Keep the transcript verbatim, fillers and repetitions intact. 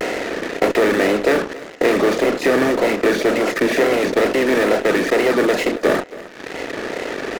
Attualmente è in costruzione un complesso di uffici amministrativi nella periferia della città.